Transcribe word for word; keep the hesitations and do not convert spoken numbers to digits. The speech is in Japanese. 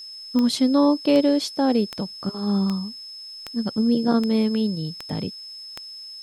そうシュノーケルしたりとか、なんかウミガメ見に行ったり